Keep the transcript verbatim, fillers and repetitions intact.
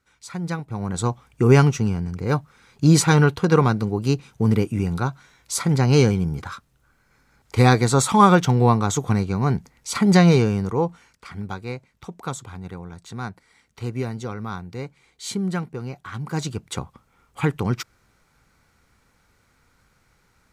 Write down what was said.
산장병원에서 요양 중이었는데요. 이 사연을 토대로 만든 곡이 오늘의 유행가 산장의 여인입니다. 대학에서 성악을 전공한 가수 권혜경은 산장의 여인으로 단박에 톱가수 반열에 올랐지만 데뷔한 지 얼마 안 돼 심장병에 암까지 겹쳐 활동을 주...